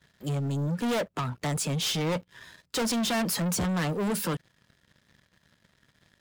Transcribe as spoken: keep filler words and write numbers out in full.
也名列榜单前十。旧金山存钱买屋所